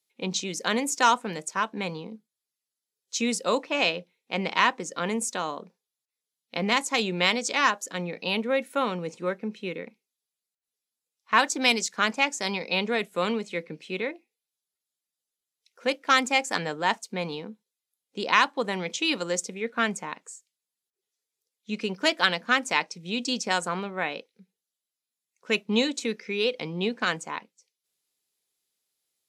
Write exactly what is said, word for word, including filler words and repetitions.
and choose Uninstall from the top menu. Choose OK and the app is uninstalled. And that's how you manage apps on your Android phone with your computer. How to manage contacts on your Android phone with your computer? Click Contacts on the left menu. The app will then retrieve a list of your contacts. You can click on a contact to view details on the right. Click New to create a new contact.